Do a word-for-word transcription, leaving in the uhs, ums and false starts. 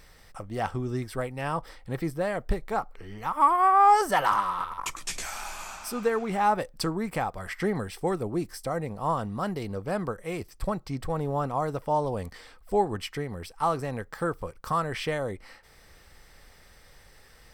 of Yahoo leagues right now. And if he's there, pick up Lazella. So there we have it. To recap, our streamers for the week starting on Monday, November eighth, twenty twenty-one are the following. Forward streamers, Alexander Kerfoot, Connor Sherry,